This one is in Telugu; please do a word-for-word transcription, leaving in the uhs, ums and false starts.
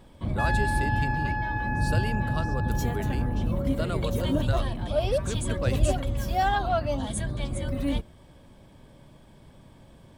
రాజేష్ సేథీని సలీం ఖాన్ వద్దకు వెళ్లి తన వద్దనున్న స్క్రిప్ట్ పై